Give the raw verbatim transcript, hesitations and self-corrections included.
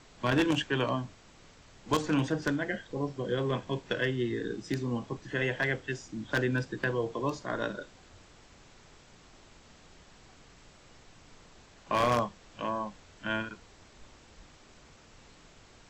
ما دي المشكله اه. بص المسلسل نجح خلاص بقى، يلا نحط اي سيزون ونحط فيه اي حاجه بحيث نخلي الناس تتابع وخلاص على. اه اه, آه.